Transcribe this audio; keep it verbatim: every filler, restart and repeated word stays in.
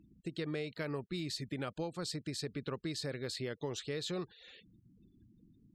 και με ικανοποίηση την απόφαση της Επιτροπής Εργασιακών Σχέσεων